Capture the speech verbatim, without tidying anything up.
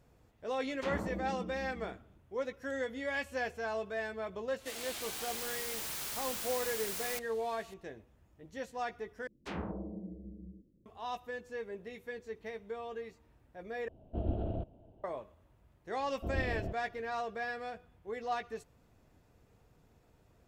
Hello, University of Alabama. We're the crew of U S S Alabama, ballistic missile submarine, home-ported in Bangor, Washington. And just like the crew, offensive and defensive capabilities have made it world. To all the fans back in Alabama, we'd like to